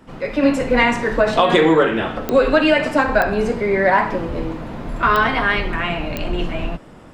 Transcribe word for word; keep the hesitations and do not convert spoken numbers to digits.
Can we? T can I ask your question? Okay, we're ready now. What, what do you like to talk about? Music or your acting? And uh, I, I, anything.